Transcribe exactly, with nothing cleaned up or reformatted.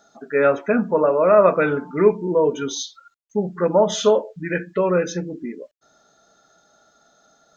che al tempo lavorava per il Groupe Lotus, fu promosso direttore esecutivo.